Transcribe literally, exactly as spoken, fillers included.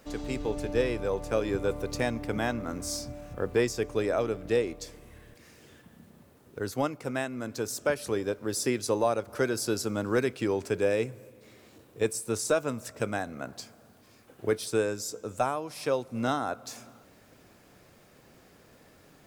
To people today, they'll tell you that the Ten Commandments are basically out of date. There's one commandment especially that receives a lot of criticism and ridicule today. It's the seventh commandment, which says, "Thou shalt not